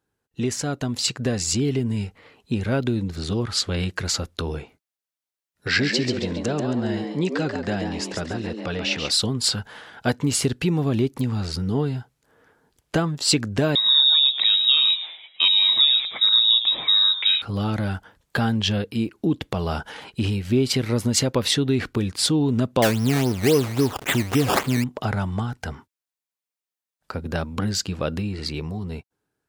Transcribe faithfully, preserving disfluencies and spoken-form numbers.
Леса там всегда зеленые и радуют взор своей красотой. Жители Вриндавана никогда не страдали от палящего солнца, от нестерпимого летнего зноя. Там всегда Клара, Канджа и Утпала, и ветер, разнося повсюду их пыльцу, наполнял воздух чудесным ароматом. Когда брызги воды из Ямуны